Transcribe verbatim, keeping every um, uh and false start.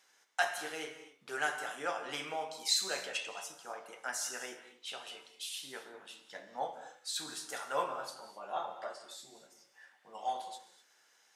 attirer de l'intérieur l'aimant qui est sous la cage thoracique, qui aura été inséré chirurgicalement sous le sternum, à cet endroit-là, on passe dessous, on, on le rentre